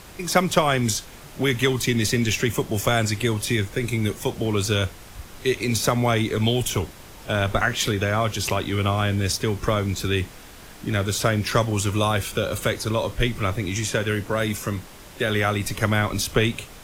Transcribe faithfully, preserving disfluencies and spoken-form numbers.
I think sometimes we're guilty in this industry, football fans are guilty of thinking that footballers are in some way immortal, uh, but actually they are just like you and I, and they're still prone to the, you know, the same troubles of life that affect a lot of people. And I think, as you said, very brave from Dele Alli to come out and speak.